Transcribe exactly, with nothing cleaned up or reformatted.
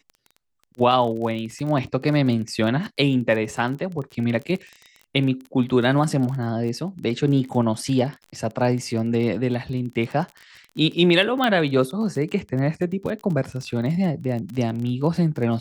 Wow, buenísimo esto que me mencionas e interesante porque mira que en mi cultura no hacemos nada de eso. De hecho, ni conocía esa tradición de, de las lentejas. Y, y mira lo maravilloso, José, que estén este tipo de conversaciones de, de- de amigos entre nosotros